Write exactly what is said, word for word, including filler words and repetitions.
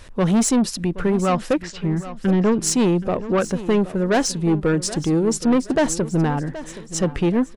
Well, he seems to be pretty well fixed here, and I don't see but what the thing for the rest of you birds to do is to make the best of the matter, said Peter.